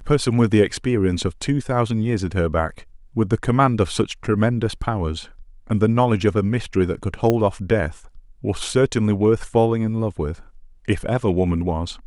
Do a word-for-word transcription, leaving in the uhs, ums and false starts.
person with the experience of two thousand years at her back, with the command of such tremendous powers, and the knowledge of a mystery that could hold off death, was certainly worth falling in love with, if ever woman was.